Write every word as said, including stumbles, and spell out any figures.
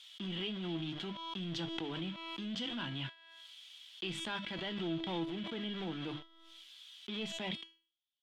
in Regno Unito, in Giappone, in Germania. E sta accadendo un po' ovunque nel mondo. Gli esperti